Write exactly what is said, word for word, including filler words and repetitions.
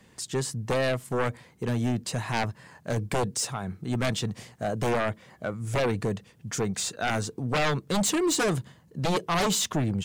It's just there for, you know, you to have a good time. You mentioned uh, they are uh, very good drinks as well. In terms of the ice creams,